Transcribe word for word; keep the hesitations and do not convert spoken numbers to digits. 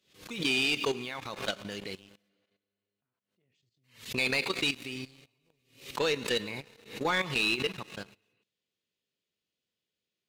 Quý vị cùng nhau học tập nơi đây. Ngày nay có tivi, có internet, hoan hỷ đến học tập.